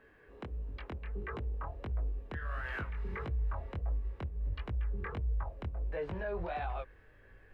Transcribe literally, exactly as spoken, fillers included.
There's nowhere